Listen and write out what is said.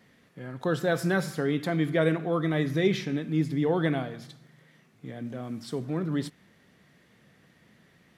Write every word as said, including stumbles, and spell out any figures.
And of course, that's necessary. Anytime you've got an organization, it needs to be organized. And um, so one of the reasons